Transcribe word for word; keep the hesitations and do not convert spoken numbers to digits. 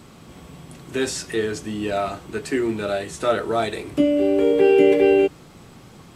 This is the, uh, the tune that I started writing.